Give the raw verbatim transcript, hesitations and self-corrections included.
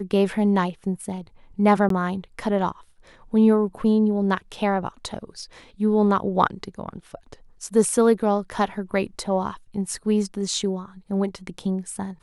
gave her a knife and said, "Never mind, cut it off. When you are a queen, you will not care about toes. You will not want to go on foot." So the silly girl cut her great toe off and squeezed the shoe on and went to the king's son.